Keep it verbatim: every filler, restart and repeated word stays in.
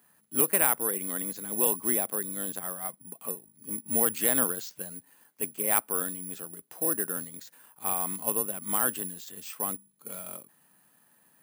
look at operating earnings, and I will agree operating earnings are uh, uh, more generous than the GAAP earnings or reported earnings, um, although that margin is, is shrunk uh,